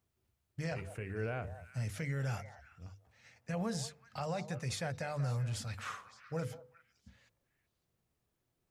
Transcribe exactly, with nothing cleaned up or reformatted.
Yeah. They figure it out. And they figure it out. That was, I like that they sat down though and just like, what if,